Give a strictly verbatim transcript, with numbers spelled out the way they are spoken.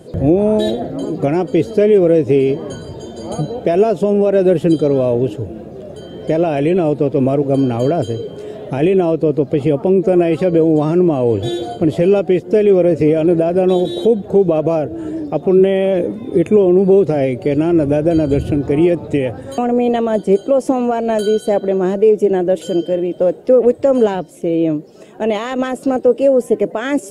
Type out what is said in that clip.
હું ઘણા પિસ્તાલીસ વર્ષથી પહેલાં સોમવારે દર્શન કરવા આવું છું. પહેલાં હાલીને આવતો હતો, મારું ગામ નાવડા છે, હાલીને આવતો હતો. પછી અપંગતાના હિસાબે હું વાહનમાં આવું છું. પણ છેલ્લા પિસ્તાલીસ વર્ષથી અને દાદાનો ખૂબ ખૂબ આભાર. આપણને એટલો અનુભવ થાય કે ના ના દાદાના દર્શન કરીએ જ તે. ત્રણ મહિનામાં જેટલો સોમવારના દિવસે આપણે મહાદેવજીના દર્શન કરવી તો ઉત્તમ લાભ છે એમ. અને આ માસમાં તો કેવું છે કે પાંચ